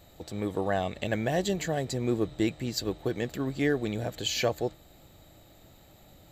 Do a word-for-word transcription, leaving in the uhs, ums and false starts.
to move around. And imagine trying to move a big piece of equipment through here when you have to shuffle